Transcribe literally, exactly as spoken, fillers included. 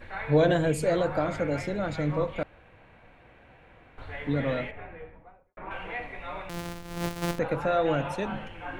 هو انا هسألك عشر اسئلة عشان اتوقع. ايه رأيك؟ انت كفاءة وهتسد.